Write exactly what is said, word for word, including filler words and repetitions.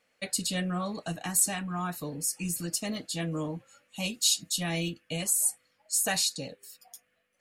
Inspector General of Assam Rifles is Lieutenant General H. J. S. Sachdev.